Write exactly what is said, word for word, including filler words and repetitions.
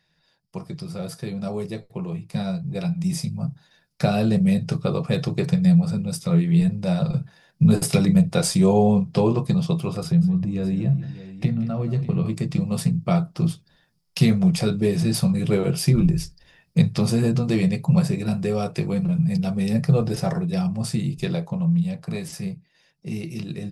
porque tú sabes que hay una huella ecológica grandísima. Cada elemento, cada objeto que tenemos en nuestra vivienda, nuestra alimentación, todo lo que nosotros hacemos día a día, tiene una huella ecológica y tiene unos impactos que muchas veces son irreversibles. Entonces es donde viene como ese gran debate. Bueno, en, en la medida en que nos desarrollamos y que la economía crece, eh, el, el